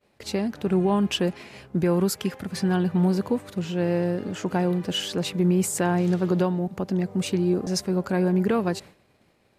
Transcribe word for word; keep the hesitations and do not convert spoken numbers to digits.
który łączy białoruskich profesjonalnych muzyków, którzy szukają też dla siebie miejsca i nowego domu po tym, jak musieli ze swojego kraju emigrować.